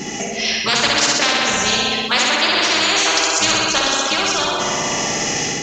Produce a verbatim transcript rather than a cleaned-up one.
Gosta de traduzir, mas para quem não tinha nem soft skills, soft skills não.